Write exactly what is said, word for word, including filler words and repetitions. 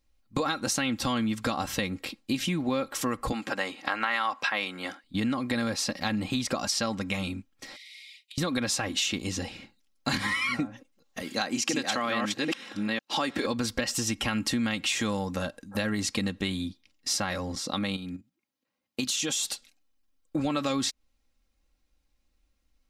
But at the same time, you've got to think, if you work for a company and they are paying you, you're not going to, and he's got to sell the game, he's not going to say shit, is he? No. Yeah, he's going to try and hype it up as best as he can to make sure that there is going to be sales. I mean, it's just one of those